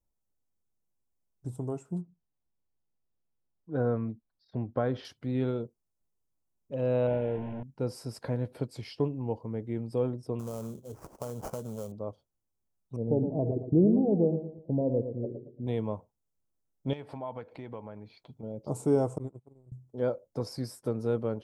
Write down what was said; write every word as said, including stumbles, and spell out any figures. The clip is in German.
Wie zum Beispiel? Ähm, zum Beispiel, ähm, dass es keine vierzig-Stunden-Woche mehr geben soll, sondern es frei entscheiden werden darf. Vom Arbeitnehmer oder vom Arbeitgeber? Nehmer. Nee, vom Arbeitgeber meine ich, tut mir leid. Ach so, ja, von, von Ja, dass sie es dann selber